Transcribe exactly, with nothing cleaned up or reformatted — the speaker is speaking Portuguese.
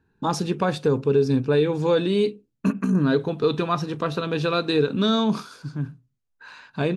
Massa de pastel, por exemplo. Aí eu vou ali, aí eu, compro- eu tenho massa de pastel na minha geladeira. Não, aí